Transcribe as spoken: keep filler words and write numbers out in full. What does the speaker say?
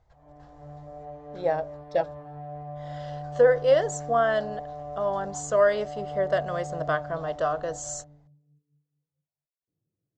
Yeah, definitely. There is one, oh, I'm sorry if you hear that noise in the background. My dog is